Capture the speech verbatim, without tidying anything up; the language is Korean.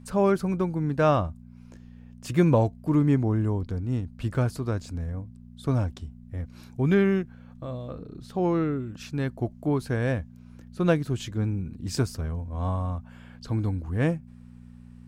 서울 성동구입니다. 지금 먹구름이 몰려오더니 비가 쏟아지네요. 소나기. 예. 오늘 어, 서울 시내 곳곳에 소나기 소식은 있었어요. 아, 성동구에